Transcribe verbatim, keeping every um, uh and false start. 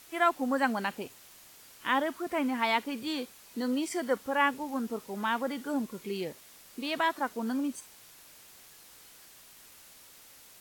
रावखौ मोजां मोनाखै आरो फोथायनो हायाखै दि नोंनि सोदोबफोरा गुबुनफोरखौ माबोरै गोहोम खोख्लैयो। बे बाथ्राखौ नों मिथि